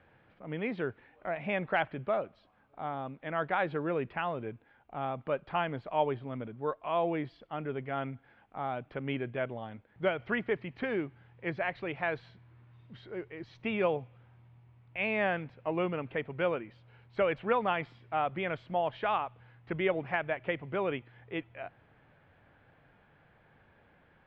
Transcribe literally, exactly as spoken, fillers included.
I mean, these are handcrafted boats, um, and our guys are really talented, uh, but time is always limited. We're always under the gun uh, to meet a deadline. The three fifty-two is actually has steel and aluminum capabilities. So it's real nice uh, being a small shop to be able to have that capability. It, uh,